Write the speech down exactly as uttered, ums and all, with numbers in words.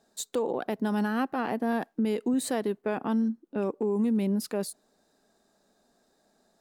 forstå, at når man arbejder med udsatte børn og unge mennesker,